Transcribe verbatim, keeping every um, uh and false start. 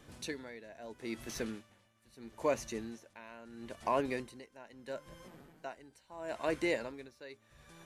Tomb Raider L P for some for some questions, and I'm going to nick that in that entire idea, and I'm going to say,